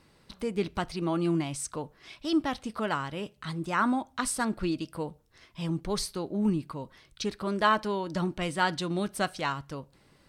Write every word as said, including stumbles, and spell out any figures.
del patrimonio UNESCO e in particolare andiamo a San Quirico. È un posto unico, circondato da un paesaggio mozzafiato.